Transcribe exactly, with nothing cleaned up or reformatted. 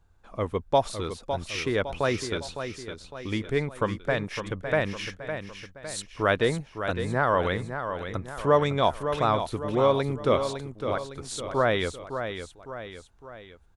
over bosses and sheer places, leaping from bench to bench, spreading and narrowing and throwing off clouds of whirling dust like the spray of